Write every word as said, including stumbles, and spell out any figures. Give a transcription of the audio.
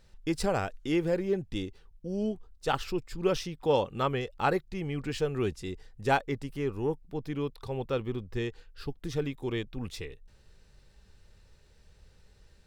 এছাড়া এ ভ্যারিয়েন্টে উ চারশো চুরাশি ক নামে আরেকটি মিউটেশন রয়েছে, যা এটিকে রোগ প্রতিরোধ ক্ষমতার বিরুদ্ধে শক্তিশালী করে তুলছে